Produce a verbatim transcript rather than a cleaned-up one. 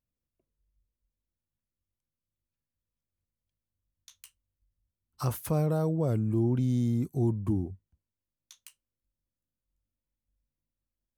Afárá wà lórí odò.